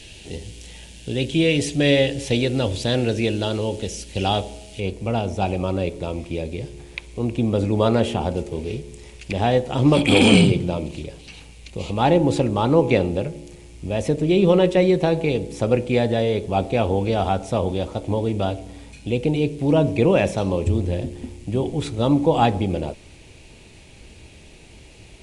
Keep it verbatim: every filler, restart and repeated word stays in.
तो देखिए इसमें सैयदना हुसैन रज़ी अल्लाह अन्हु के ख़िलाफ़ एक बड़ा ज़ालिमाना इक़दाम किया गया, उनकी मज़लूमाना शहादत हो गई, नहायत अहमक लोगों ने इक़दाम किया। तो हमारे मुसलमानों के अंदर वैसे तो यही होना चाहिए था कि सब्र किया जाए, एक वाक़या हो गया, हादसा हो गया, ख़त्म हो गई बात, लेकिन एक पूरा गिरोह ऐसा मौजूद है जो उस गम को आज भी मनाता है।